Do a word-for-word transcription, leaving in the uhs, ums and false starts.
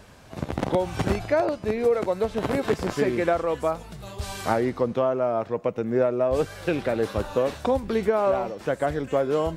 Complicado, te digo, ahora cuando hace frío que se sí. seque la ropa. Ahí con toda la ropa tendida al lado del calefactor. Complicado. Claro, sacás el toallón,